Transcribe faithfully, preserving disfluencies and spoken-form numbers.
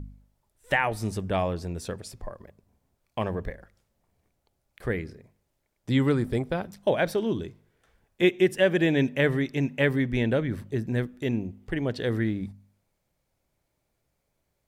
thousands of dollars in the service department on a repair. Crazy. Do you really think that? Oh, absolutely. It, it's evident in every in every B M W, in, in pretty much every